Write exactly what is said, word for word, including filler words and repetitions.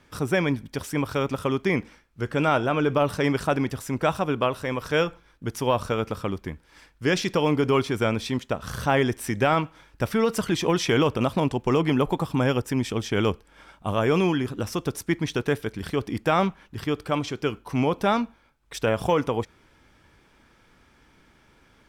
חזה הם מתייחסים אחרת לחלוטין, וכנ"ל, למה לבעל חיים אחד הם מתייחסים ככה, ולבעל חיים אחר בצורה אחרת לחלוטין. ויש יתרון גדול שזה אנשים שאתה חי לצידם, אתה אפילו לא צריך לשאול שאלות, אנחנו האנתרופולוגים לא כל כך מהר רצים לשאול שאלות. הרעיון הוא לעשות תצפית משתתפת, לחיות איתם, לחיות כמה שיותר כמותם, כשאתה יכול, אתה רואה...